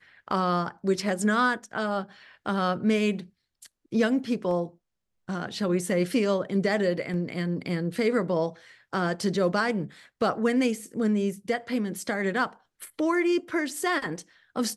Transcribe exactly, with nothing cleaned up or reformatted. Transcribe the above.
uh, which has not uh, uh, made young people, uh, shall we say, feel indebted and and and favorable uh, to Joe Biden. But when they when these debt payments started up, forty percent of